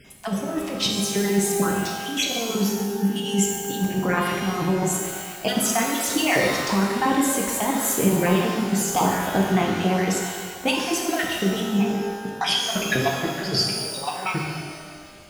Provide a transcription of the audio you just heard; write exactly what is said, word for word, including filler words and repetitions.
A horror fiction series spawned T V shows, movies, even graphic novels, and Stein's here to talk about his success in writing the stuff of Night Terrors. Thank you so much for being here.